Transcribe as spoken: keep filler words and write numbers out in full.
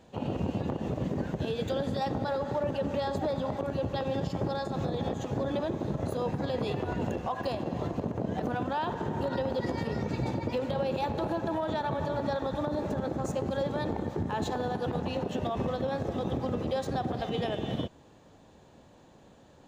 এই যে চলে এসেছে একবার উপরের গেমটি আসবে, এই যে উপরের গেমটা আমি ইনস্টল করা আছে, আপনারা ইনস্টল করে নেবেন। সো প্লে দিই, ওকে। এখন আমরা গেমটার ভিতরে ঢুকি। গেমটা ভাই এত খেলতে মজা, আর আমার চ্যানেল যারা নতুন আছেন চ্যানেল সাবস্ক্রাইব করে দেবেন, আর সাথে থাকা নোটিফিকেশন অন করে দেবেন, নতুন কোনো ভিডিও আসলে আপনারা পেয়ে যাবেন।